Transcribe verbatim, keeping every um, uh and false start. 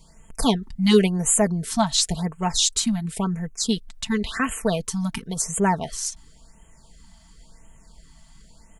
Kemp, noting the sudden flush that had rushed to and from her cheek, turned halfway to look at Missus Levis.